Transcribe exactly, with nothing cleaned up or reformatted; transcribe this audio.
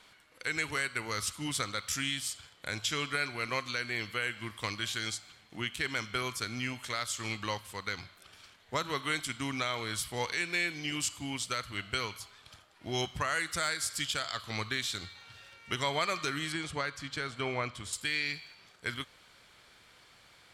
Anywhere there were schools under trees and children were not learning in very good conditions, we came and built a new classroom block for them. What we're going to do now is for any new schools that we built, we'll prioritize teacher accommodation. Because one of the reasons why teachers don't want to stay is because